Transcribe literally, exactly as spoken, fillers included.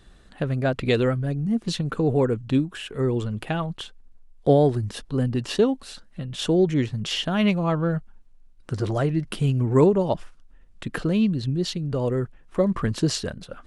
having got together a magnificent cohort of dukes, earls, and counts, all in splendid silks and soldiers in shining armor, the delighted king rode off to claim his missing daughter from Princess Zenza.